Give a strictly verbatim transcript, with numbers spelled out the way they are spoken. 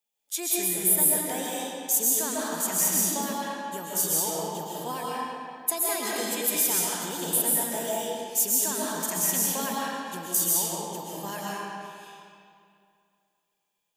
枝子有三个杯，形状好像杏花，有球有花。在那一个枝子上也有三个杯，形状好像杏花，有球有花。